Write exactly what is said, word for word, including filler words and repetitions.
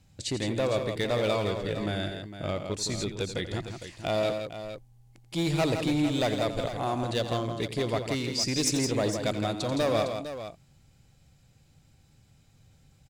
ਅੱਛੀ ਰਹਿੰਦਾ ਵਾ ਵੀ ਕਿਹੜਾ ਵੇਲਾ ਹੋਵੇ ਫਿਰ ਮੈਂ ਕੁਰਸੀ ਦੇ ਉੱਤੇ ਬੈਠਾ। ਕੀ ਹੱਲ ਕੀ ਲੱਗਦਾ ਫਿਰ ਆਮ ਜੇ ਆਪਾਂ ਵੇਖੀਏ ਵਾਕਈ ਸੀਰੀਅਸਲੀ ਰਿਵਾਈਜ਼ ਕਰਨਾ ਚਾਹੁੰਦਾ ਵਾ